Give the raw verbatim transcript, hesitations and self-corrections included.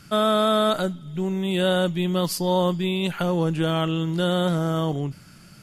الدنيا بمصابيح وجعلناها رجوما